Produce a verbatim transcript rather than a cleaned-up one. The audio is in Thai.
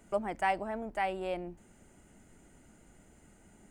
ลมหายใจกูให้มึงใจเย็น